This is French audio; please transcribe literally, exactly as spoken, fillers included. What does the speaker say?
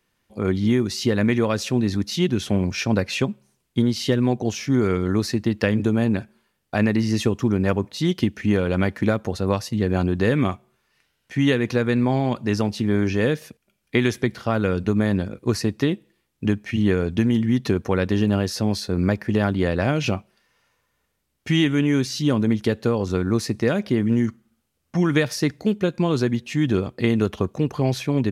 euh, lié aussi à l'amélioration des outils de son champ d'action. Initialement conçu, euh, l'O C T Time Domain analysait surtout le nerf optique et puis euh, la macula pour savoir s'il y avait un œdème. Puis avec l'avènement des anti-E G F et le Spectral Domain O C T, depuis euh, deux mille huit pour la dégénérescence maculaire liée à l'âge. Puis est venu aussi en deux mille quatorze l'O C T A qui est venu bouleverser complètement nos habitudes et notre compréhension des